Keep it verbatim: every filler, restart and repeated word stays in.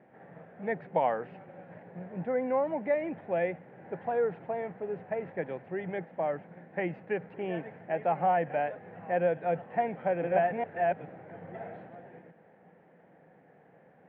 Mix bars. During normal gameplay, the player is playing for this pay schedule. Three mix bars pays fifteen at the high bet. At a, a ten credit bet,